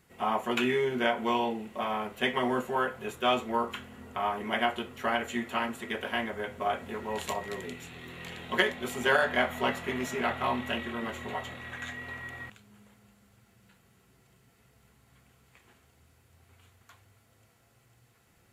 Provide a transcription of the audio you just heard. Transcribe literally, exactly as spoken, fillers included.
Uh, for you that will uh, take my word for it, this does work. Uh, you might have to try it a few times to get the hang of it, but it will solve your leaks. Okay, this is Eric at flex P V C dot com. Thank you very much for watching.